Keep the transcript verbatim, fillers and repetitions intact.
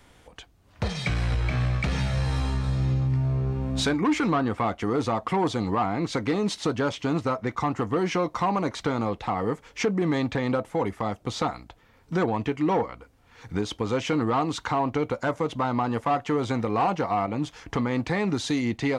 Saint Lucian manufacturers are closing ranks against suggestions that the controversial common external tariff should be maintained at forty-five percent. They want it lowered. This position runs counter to efforts by manufacturers in the larger islands to maintain the C E T at